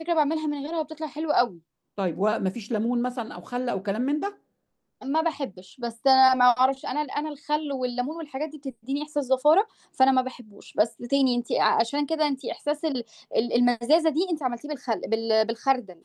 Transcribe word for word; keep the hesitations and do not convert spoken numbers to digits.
فكره بعملها من غيرها وبتطلع حلوه قوي. طيب ومفيش ليمون مثلا او خل او كلام من ده؟ ما بحبش، بس انا ما اعرفش، انا انا الخل والليمون والحاجات دي بتديني احساس زفاره فانا ما بحبوش. بس تاني انت عشان كده انت احساس المزازه دي انت عملتيه بالخل بالخردل.